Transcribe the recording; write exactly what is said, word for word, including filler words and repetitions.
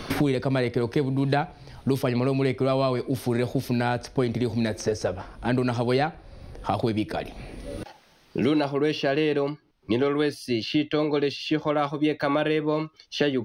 fuire kamalekero kebududa lufanyuma lw'omulekero waawe ufurire khufuna point kumi na saba andi unakhaboya khakhwe bikali lunaku lwesha lero nilo lwesi shitongole shikholakho bye kamarebo sha